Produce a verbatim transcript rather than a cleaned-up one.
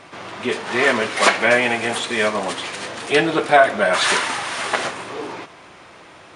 get damaged by banging against the other ones. Into the pack basket.